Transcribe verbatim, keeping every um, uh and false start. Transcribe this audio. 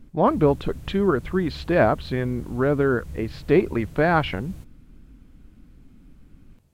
Longbill took two or three steps in rather a stately fashion.